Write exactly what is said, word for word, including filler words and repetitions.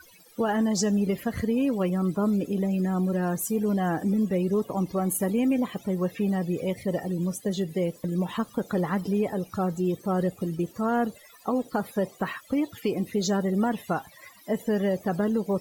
وأنا جميلة فخري، وينضم إلينا مراسلنا من بيروت أنطوان سلامة لحتى يوفينا بآخر المستجدات. المحقق العدلي القاضي طارق البطار أوقف التحقيق في انفجار المرفأ إثر تبلغ